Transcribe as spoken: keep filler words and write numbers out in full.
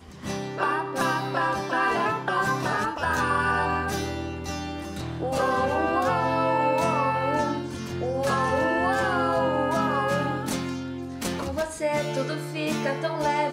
Com você tudo fica tão leve.